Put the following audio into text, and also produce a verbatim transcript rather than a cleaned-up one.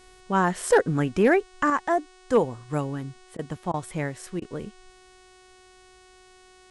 "Why, certainly, dearie. I adore rowing," said the false hare sweetly.